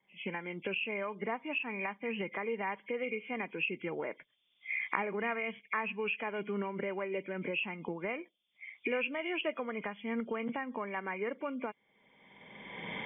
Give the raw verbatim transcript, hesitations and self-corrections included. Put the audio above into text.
Posicionamiento S E O gracias a enlaces de calidad que dirigen a tu sitio web. ¿Alguna vez has buscado tu nombre o el de tu empresa en Google? Los medios de comunicación cuentan con la mayor puntuación